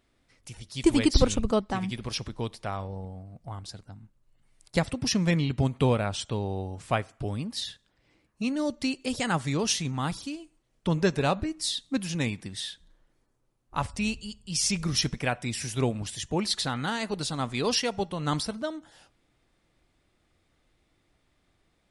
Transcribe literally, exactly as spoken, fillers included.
τη δική, τη του, δική έτσι, του προσωπικότητα. Τη δική του προσωπικότητα ο, ο Άμστερνταμ. Και αυτό που συμβαίνει λοιπόν τώρα στο Five Points είναι ότι έχει αναβιώσει η μάχη των Dead Rabbits με τους Natives. Αυτή η, η σύγκρουση επικρατεί στους δρόμους της πόλης ξανά, έχοντας αναβιώσει από τον Άμστερνταμ